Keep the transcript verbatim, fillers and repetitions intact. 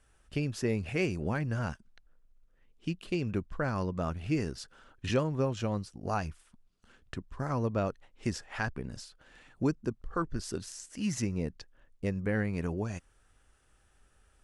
came saying, hey, why not? He came to prowl about his, Jean Valjean's life, to prowl about his happiness, with the purpose of seizing it and bearing it away.